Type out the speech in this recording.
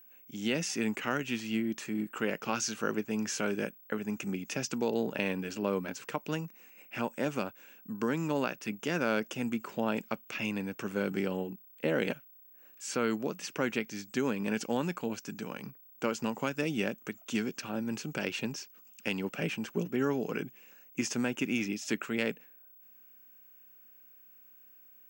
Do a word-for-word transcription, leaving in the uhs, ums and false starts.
Yes, it encourages you to create classes for everything so that everything can be testable and there's low amounts of coupling. However, bringing all that together can be quite a pain in the proverbial area. So what this project is doing, and it's on the course to doing, though it's not quite there yet, but give it time and some patience, and your patience will be rewarded, is to make it easy. It's to create